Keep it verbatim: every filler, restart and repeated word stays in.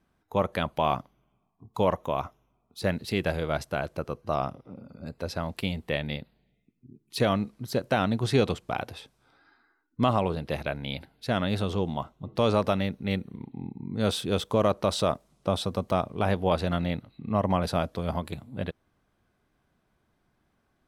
korkeampaa korkoa sen, siitä hyvästä, että, tota, että se on kiinteä, niin se on, se, tämä on niin kuin sijoituspäätös. Mä halusin tehdä niin. Sehän on iso summa, mutta toisaalta niin, niin jos, jos korot tuossa tuossa tota, lähivuosina niin normalisoituu johonkin edes